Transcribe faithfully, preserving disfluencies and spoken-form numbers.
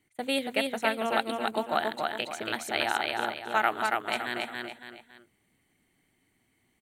Sitä viihdykettä saa kyllä olla ihan koko ajan keksimässä ja varomassa tehdään.